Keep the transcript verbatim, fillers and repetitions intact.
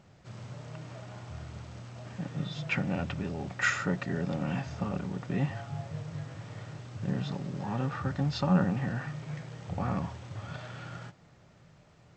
This turned out to be a little trickier than I thought it would be. There's a lot of frickin' solder in here. Wow.